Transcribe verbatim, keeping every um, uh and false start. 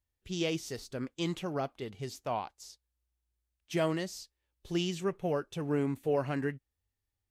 P A system interrupted his thoughts. "Jonas, please report to room four hundred.